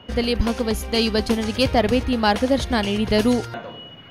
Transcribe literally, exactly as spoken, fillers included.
ಭಾಗವಹಿಸಿದ ಯುವಜನರಿಗೆ ತರಬೇತಿ ಮಾರ್ಗದರ್ಶನ ನೀಡಿದರು.